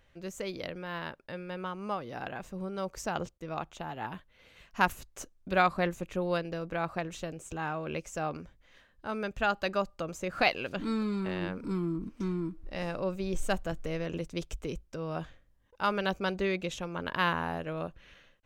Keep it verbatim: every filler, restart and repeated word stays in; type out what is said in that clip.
Du säger med, med mamma att göra, för hon har också alltid varit så här, haft bra självförtroende och bra självkänsla och liksom ja, men prata gott om sig själv. Mm, eh, mm, mm. Eh, och visat att det är väldigt viktigt och ja, men att man duger som man är och